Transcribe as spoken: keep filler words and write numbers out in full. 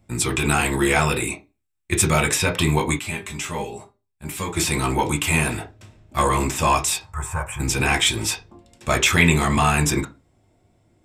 or denying reality. It's about accepting what we can't control and focusing on what we can, our own thoughts, perceptions, and actions. By training our minds and